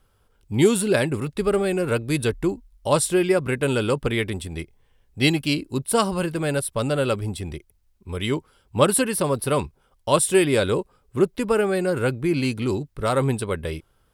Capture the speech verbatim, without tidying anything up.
New Zealand వృత్తిపరమైన rugby జట్టు Australia, బ్రిటన్లలో పర్యటించింది, దీనికి ఉత్సాహభరితమైన స్పందన లభించింది మరియు మరుసటి సంవత్సరం ఆస్ట్రేలియాలో వృత్తిపరమైన రగ్బీ లీగ్లు ప్రారంభించబడ్డాయి.